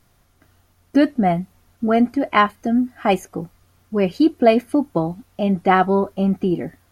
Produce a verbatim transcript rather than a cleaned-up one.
Goodman went to Afton High School, where he played football and dabbled in theater.